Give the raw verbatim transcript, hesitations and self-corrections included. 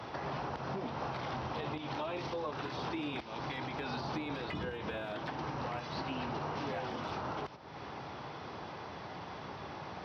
And be mindful of the steam, okay, because the steam is very bad. A lot of steam. Yeah.